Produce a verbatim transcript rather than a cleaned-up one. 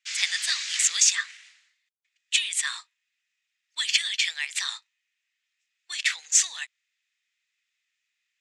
才能造你所想。制造，为热忱而造，为重塑而